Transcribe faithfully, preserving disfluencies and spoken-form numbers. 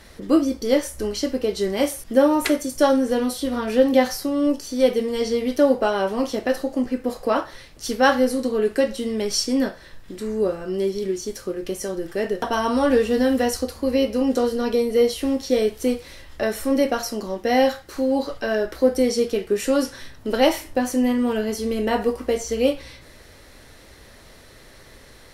Bobby Pierce, donc chez Pocket Jeunesse. Dans cette histoire, nous allons suivre un jeune garçon qui a déménagé huit ans auparavant, qui n'a pas trop compris pourquoi, qui va résoudre le code d'une machine, d'où à mon avis le titre Le casseur de code. Apparemment, le jeune homme va se retrouver donc dans une organisation qui a été euh, fondée par son grand-père pour euh, protéger quelque chose. Bref, personnellement, le résumé m'a beaucoup attiré.